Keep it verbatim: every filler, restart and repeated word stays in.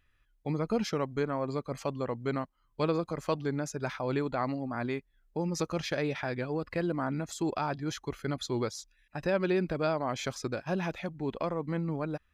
وما ذكرش ربنا ولا ذكر فضل ربنا ولا ذكر فضل الناس اللي حواليه ودعمهم عليه. هو ما ذكرش أي حاجة، هو اتكلم عن نفسه وقعد يشكر في نفسه بس. هتعمل إيه أنت بقى مع الشخص ده؟ هل هتحبه وتقرب منه ولا